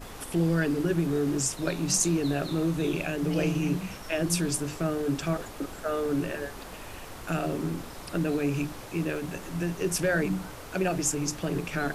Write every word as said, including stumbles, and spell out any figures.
floor in the living room is what you see in that movie, and the way he answers the phone, talks on the phone, and um, and the way he, you know, the, the, it's very. I mean, obviously he's playing a char-